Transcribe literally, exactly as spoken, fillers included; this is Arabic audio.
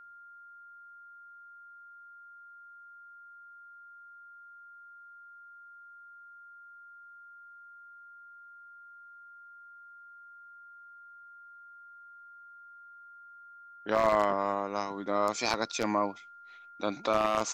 يا لهوي، ده في حاجات ياما أوي. ده انت